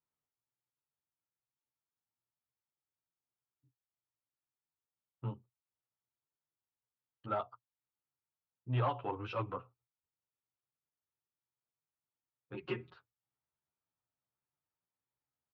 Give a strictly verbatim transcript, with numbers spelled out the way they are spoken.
مم. لا، دي اطول مش اكبر. الكبد.